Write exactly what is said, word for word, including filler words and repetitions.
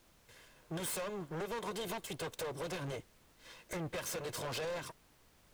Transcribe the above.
Nous sommes le vendredi vingt-huit octobre dernier. Une personne étrangère